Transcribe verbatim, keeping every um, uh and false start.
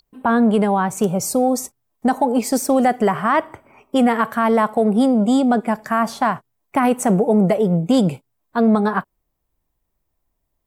pang ginawa si Jesus na kung isusulat lahat, inaakala kong hindi magkakasya kahit sa buong daigdig ang mga